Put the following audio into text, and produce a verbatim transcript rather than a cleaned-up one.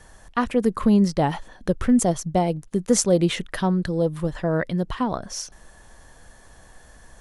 After the queen's death, the princess begged that this lady should come to live with her in the palace.